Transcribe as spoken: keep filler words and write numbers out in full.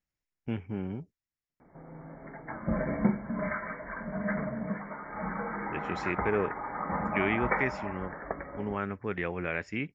Ujú. De hecho, sí, pero yo digo que si uno, un humano podría volar así,